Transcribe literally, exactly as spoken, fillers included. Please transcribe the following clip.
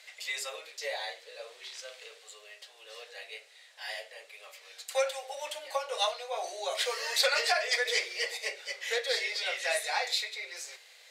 Ihlisa ukuthi hayi phela ukushisa phepho uzowethula kodwa ke hayi akunankinga mfowethu. Futhi ukuthi umkhonto ngawunikwa uwa kusho ukuthi namhlanje phethwe yini? Phethwe yini namhlanje? Hayi shitshile izinto.